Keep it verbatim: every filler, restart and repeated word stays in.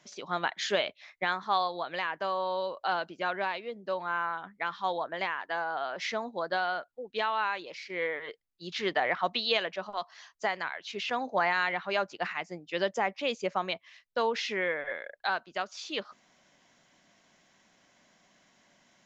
喜欢晚睡，然后我们俩都呃比较热爱运动啊，然后我们俩的生活的目标啊也是一致的，然后毕业了之后在哪儿去生活呀，然后要几个孩子，你觉得在这些方面都是呃比较契合？